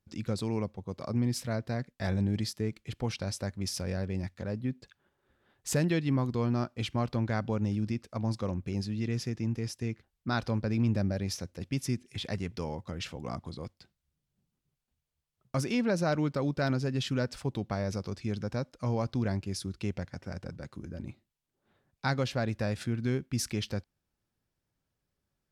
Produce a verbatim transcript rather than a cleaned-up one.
igazolólapokat adminisztrálták, ellenőrizték és postázták vissza a jelvényekkel együtt, Szentgyörgyi Magdolna és Marton Gáborné Judit a mozgalom pénzügyi részét intézték, Márton pedig mindenben részt vett egy picit, és egyéb dolgokkal is foglalkozott. Az év lezárulta után az Egyesület fotópályázatot hirdetett, ahol a túrán készült képeket lehetett beküldeni. Ágasvári Tejfürdő, Piszkés